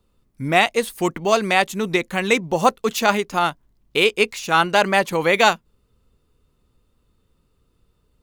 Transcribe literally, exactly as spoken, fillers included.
ਮੈਂ ਇਸ football match ਨੂੰ ਦੇਖਣ ਲਈ ਬਹੁਤ ਉਤਸ਼ਾਹਿਤ ਹਾਂ! ਇਹ ਇੱਕ ਸ਼ਾਨਦਾਰ ਮੈਚ ਹੋਵੇਗਾ।